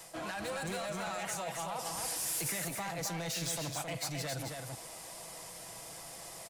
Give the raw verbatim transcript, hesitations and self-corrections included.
Nou, nu hebben we het wel echt wel gehad. Ik kreeg een paar sms'jes van een paar ex die zeiden van...